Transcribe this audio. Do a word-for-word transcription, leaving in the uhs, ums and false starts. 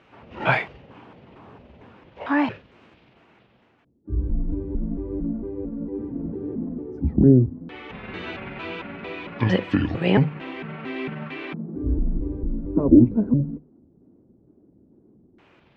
Hi. Hi. It's real. Does it feel real?